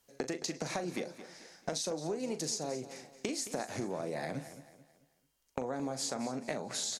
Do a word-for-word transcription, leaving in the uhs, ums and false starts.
addicted behaviour. And so we need to say, is that who I am? Or am I someone else?